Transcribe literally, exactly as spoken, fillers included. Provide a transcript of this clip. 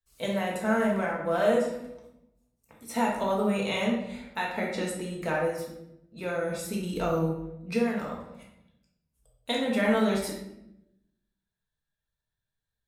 in that time where I was tapped all the way in, I purchased the God is Your C E O journal. In the journal, there's